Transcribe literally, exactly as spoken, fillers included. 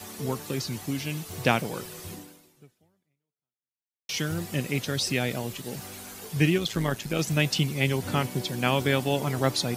workplace inclusion dot org. S H R M and H R C I eligible. Videos from our two thousand nineteen annual conference are now available on our website